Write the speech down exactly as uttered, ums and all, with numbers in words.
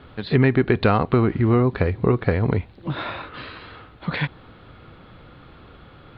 It may be a bit dark, but you were okay. We're okay, aren't we? Okay.